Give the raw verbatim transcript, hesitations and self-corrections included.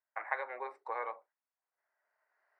عن حاجة موجودة في القاهرة.